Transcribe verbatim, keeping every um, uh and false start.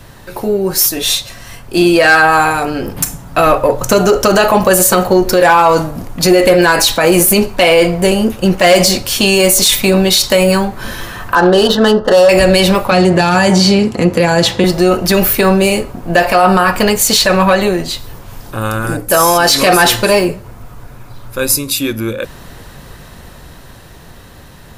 cursos e a, a, a, todo, toda a composição cultural de determinados países impedem, impede que esses filmes tenham a mesma entrega, a mesma qualidade, entre aspas, do, de um filme daquela máquina que se chama Hollywood. Ah, então acho nossa, que é mais por aí. Faz sentido.